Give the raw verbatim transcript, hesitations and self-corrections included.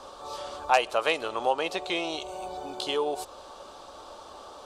Aí, tá vendo? No momento que, em que eu